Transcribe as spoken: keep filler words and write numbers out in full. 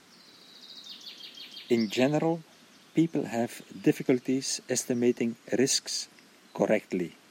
In general, people have difficulties estimating risks correctly.